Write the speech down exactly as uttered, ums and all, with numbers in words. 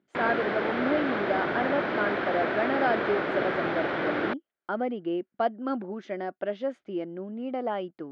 ಸಾವಿರದ ಒಂಬೈನೂರ ಅರವತ್ನಾಲ್ಕರ ಗಣರಾಜ್ಯೋತ್ಸವ ಸಂದರ್ಭದಲ್ಲಿ ಅವರಿಗೆ ಪದ್ಮಭೂಷಣ ಪ್ರಶಸ್ತಿಯನ್ನು ನೀಡಲಾಯಿತು.